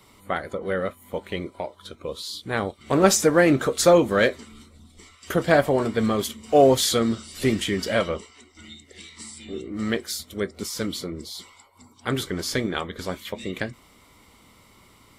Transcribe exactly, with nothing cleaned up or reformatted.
fact that we're a fucking octopus. Now, unless the rain cuts over it, prepare for one of the most awesome theme tunes ever. Mixed with The Simpsons. I'm just going to sing now because I fucking can.